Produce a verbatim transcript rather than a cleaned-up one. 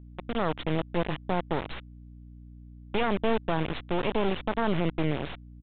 tilauksen ja tuota saa pois. Pian pöytään istuu edellistä vanhempi mies.